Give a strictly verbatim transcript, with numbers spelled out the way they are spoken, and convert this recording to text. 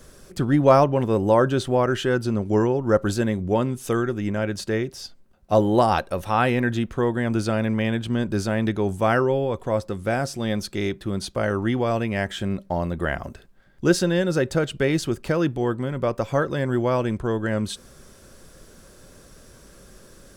To rewild one of the largest watersheds in the world, representing one-third of the United States. A lot of high-energy program design and management designed to go viral across the vast landscape to inspire rewilding action on the ground. Listen in as I touch base with Kelly Borgman about the Heartland Rewilding Programs.